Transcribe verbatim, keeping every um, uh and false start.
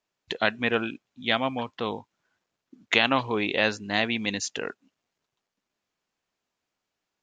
Admiral Yamamoto Ganohoi as Navy Minister.